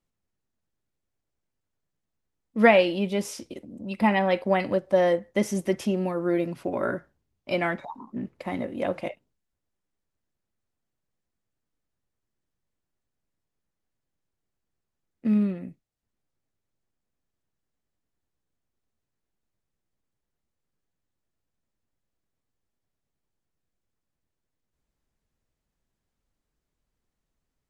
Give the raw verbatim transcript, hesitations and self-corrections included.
Right, you just you kind of like went with the this is the team we're rooting for in our town kind of. Yeah, okay. Mm.